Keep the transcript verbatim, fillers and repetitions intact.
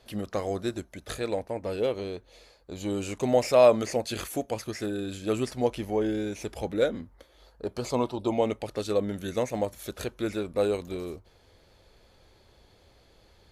qui me taraudait depuis très longtemps d'ailleurs. Et je, je commençais à me sentir fou parce que c'est, il y a juste moi qui voyais ces problèmes. Et personne autour de moi ne partageait la même vision. Ça m'a fait très plaisir d'ailleurs de,